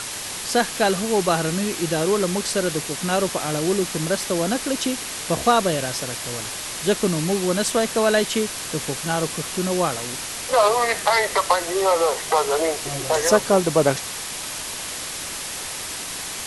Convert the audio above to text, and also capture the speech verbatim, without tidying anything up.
سږکال هغو بهرنیو ادارو له موږ سره د کوکنارو په اړولو کې مرسته ونه کړه چې پخوا به یې راسره کوله، ځکه نو موږ ونه سوای کولی چې د کوکنارو کښتونه واړوو. سږکال د بدخشان